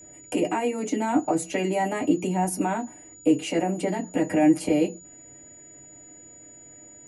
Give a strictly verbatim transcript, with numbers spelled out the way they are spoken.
કે આ યોજના ઓસ્ટ્રેલિયાના ઇતિહાસમાં એક શરમજનક પ્રકરણ છે.